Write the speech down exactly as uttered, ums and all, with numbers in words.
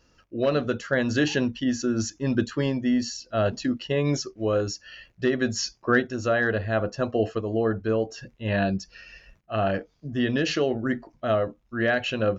One of the transition pieces in between these uh, two kings was David's great desire to have a temple for the Lord built, and uh, the initial re- uh, reaction of